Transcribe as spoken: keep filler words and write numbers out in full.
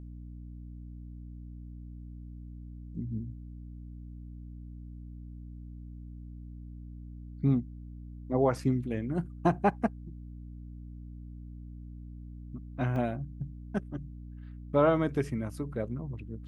Ujú. Mm, agua simple, ¿no? Ajá. Probablemente sin azúcar, ¿no? Porque